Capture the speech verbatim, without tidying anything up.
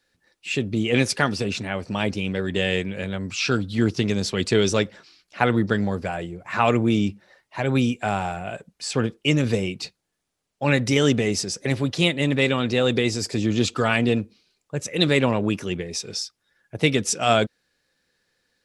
should be, and it's a conversation I have with my team every day, and, and I'm sure you're thinking this way too, is like, how do we bring more value? How do we, how do we uh, sort of innovate on a daily basis? And if we can't innovate on a daily basis because you're just grinding, let's innovate on a weekly basis. I think it's uh,